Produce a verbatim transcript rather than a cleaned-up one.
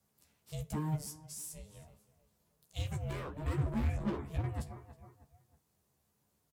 He does see you. Even now, you know, right here.